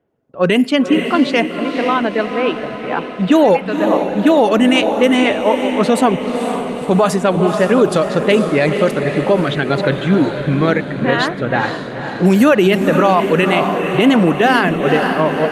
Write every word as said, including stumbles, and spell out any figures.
Och den känns lite kanske lite Lana Del Rey. Ja. Jo, jo, och den är, den är och, och så som på basis av hur hon ser ut så, så tänkte jag inte först att det skulle komma en ganska djup, mörk röst sådär. Hon gör det jättebra och den är, den är modern och, det, och, och